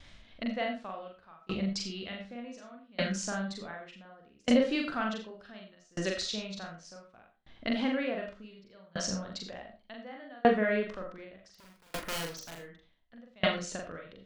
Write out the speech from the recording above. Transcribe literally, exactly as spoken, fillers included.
and then followed coffee and tea and Fanny's own hymns sung to Irish melodies, and a few conjugal kindnesses exchanged on the sofa, and Henrietta pleaded illness and went to bed, and then another very appropriate extempore prayer was uttered, and the family separated.